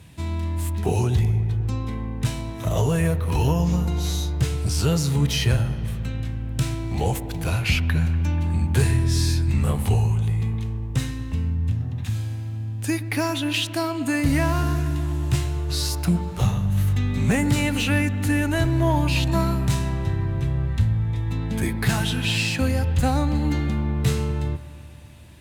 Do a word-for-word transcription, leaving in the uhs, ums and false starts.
В полі, але як голос зазвучав, мов пташка десь на волі. Ти кажеш, там, де я ступав, мені вже йти не можна. Ти кажеш, що я там